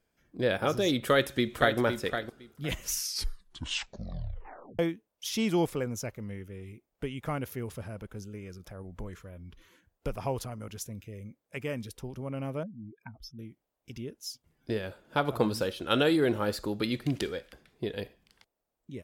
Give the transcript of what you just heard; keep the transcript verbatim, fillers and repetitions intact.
Yeah, how dare you try to be pragmatic? To be prag- yes. So she's awful in the second movie, but you kind of feel for her because Lee is a terrible boyfriend. But the whole time you're just thinking, again, just talk to one another, you absolute idiots. Yeah, have a um, conversation. I know you're in high school, but you can do it, you know. Yeah.